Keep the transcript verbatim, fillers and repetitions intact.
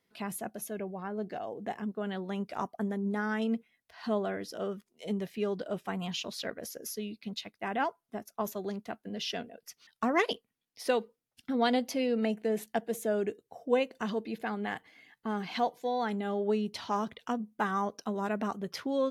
podcast episode a while ago that I'm going to link up on the nine pillars of in the field of financial services. So you can check that out. That's also linked up in the show notes. All right. So I wanted to make this episode quick. I hope you found that uh, helpful. I know we talked about a lot about the tools